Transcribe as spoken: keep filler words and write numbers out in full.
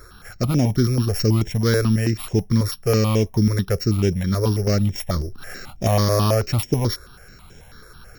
A ten autismus zasahuje třeba jenom jejich schopnost komunikace s lidmi, navazování vztahu. A často vlastně